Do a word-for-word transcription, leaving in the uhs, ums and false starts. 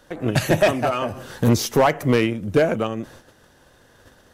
lightning to come down and strike me dead on